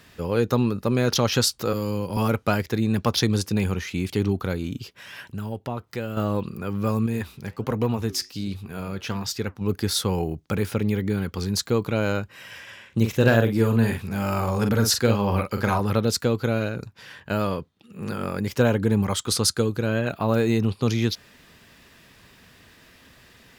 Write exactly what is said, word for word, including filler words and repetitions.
Jo, je tam, tam je třeba šest uh, O R P, který nepatří mezi ty nejhorší v těch dvou krajích. Naopak uh, velmi jako problematický uh, části republiky jsou periferní regiony Plzeňského kraje, některé regiony uh, Libereckého, Královéhradeckého kraje, uh, uh, některé regiony Moravskoslezského kraje, ale je nutno říct, že